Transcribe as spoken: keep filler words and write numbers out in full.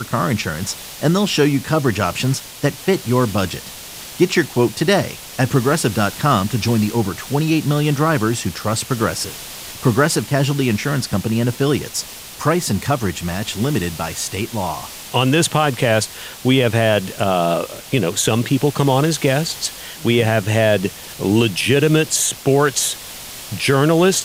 for car insurance, and they'll show you coverage options that fit your budget. Get your quote today at Progressive dot com to join the over twenty-eight million drivers who trust Progressive. Progressive Casualty Insurance Company and Affiliates. Price and coverage match limited by state law. On this podcast, we have had, uh, you know, some people come on as guests. We have had legitimate sports journalists